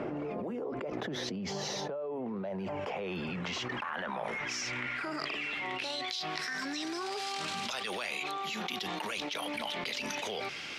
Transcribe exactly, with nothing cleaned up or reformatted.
we'll get to see so many caged animals. Oh, caged animals? By the way, you did a great job not getting caught.